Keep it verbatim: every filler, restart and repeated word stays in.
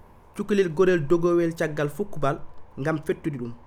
cukalel gorel dogowel caggal fukko bal ngam fettude ɗum